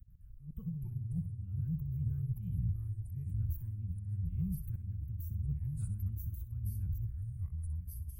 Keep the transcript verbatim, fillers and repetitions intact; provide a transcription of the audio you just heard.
untuk membunuh penularan covid sembilan belas. Jelaskan Lee Jong Jin, kaedah tersebut tidaklah sesuai dilaksanakan.